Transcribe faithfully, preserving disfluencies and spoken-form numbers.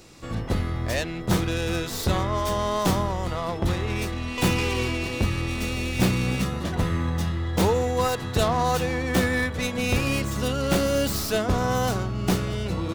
and put us on our way. Oh, what daughter beneath the sun